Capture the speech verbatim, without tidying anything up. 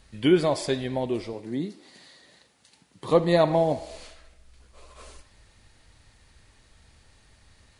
deux enseignements d'aujourd'hui. Premièrement,